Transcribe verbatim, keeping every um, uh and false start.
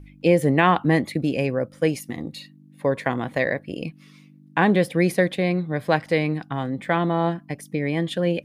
is not meant to be a replacement for trauma therapy. I'm just researching, reflecting on trauma experientially